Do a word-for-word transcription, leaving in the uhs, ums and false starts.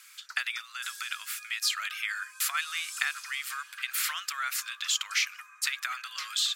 Adding a little bit of mids right here. Finally, add reverb in front or after the distortion. Take down the lows